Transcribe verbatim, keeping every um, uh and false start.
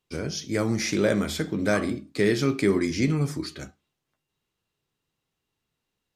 Hi ha un xilema secundari que és el que origina la fusta.